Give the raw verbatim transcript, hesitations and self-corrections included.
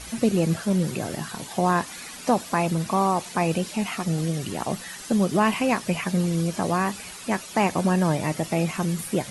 ต้องไปเรียนเพิ่มอย่างเดียวเลยค่ะเพราะว่าจบไปมันก็ไปได้แค่ทางนี้อย่างเดียวสมมติว่าถ้าอยากไปทางนี้แต่ว่าอยากแตกออกมาหน่อยอาจจะไปทำเสียง